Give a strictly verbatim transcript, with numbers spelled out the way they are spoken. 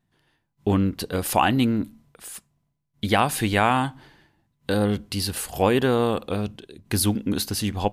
Und äh, vor allen Dingen f- Jahr für Jahr äh, diese Freude äh, gesunken ist, dass ich überhaupt